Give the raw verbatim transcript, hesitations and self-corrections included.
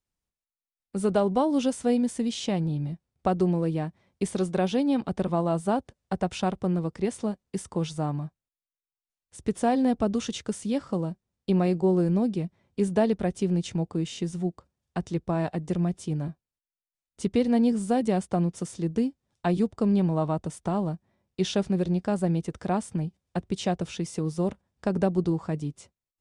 Задолбал уже своими совещаниями, подумала я и с раздражением оторвала зад от обшарпанного кресла из кожзама. Специальная подушечка съехала, и мои голые ноги издали противный чмокающий звук, отлипая от дерматина. Теперь на них сзади останутся следы, а юбка мне маловато стала, и шеф наверняка заметит красный, отпечатавшийся узор, когда буду уходить.